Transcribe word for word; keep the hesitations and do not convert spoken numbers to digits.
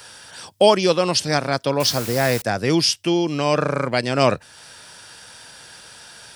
Orio Donostiarra Tolosaldea eta Deustu nor baino nor.